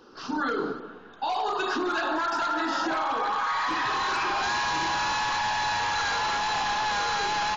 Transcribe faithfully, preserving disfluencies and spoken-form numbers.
Crew. All of the crew that works on this show.